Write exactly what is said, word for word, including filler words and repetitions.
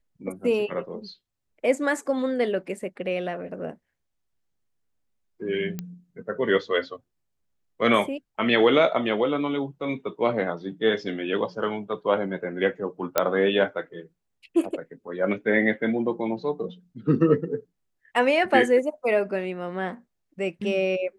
No es así Sí, para todos. es más común de lo que se cree, la verdad. Sí, está curioso eso. Bueno, Sí, a mi abuela, a mi abuela no le gustan los tatuajes, así que si me llego a hacer un tatuaje me tendría que ocultar de ella hasta que, hasta que pues ya no esté en este mundo con nosotros. a mí me pasó Porque, eso, pero con mi mamá, de que